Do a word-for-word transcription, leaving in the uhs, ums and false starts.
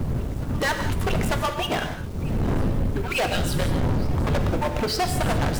Den får liksom vara med. Medan vi håller på att processa den här